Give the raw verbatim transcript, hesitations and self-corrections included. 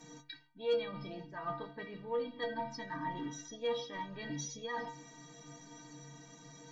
Viene utilizzato per i voli internazionali sia Schengen sia